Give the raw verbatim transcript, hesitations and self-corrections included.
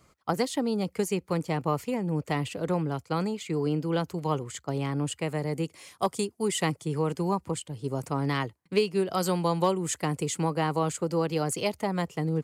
Az események középpontjába a félnótás, romlatlan és jóindulatú Valuska János keveredik, aki újságkihordó a postahivatalnál. Végül azonban Valuskát is magával sodorja az értelmetlenül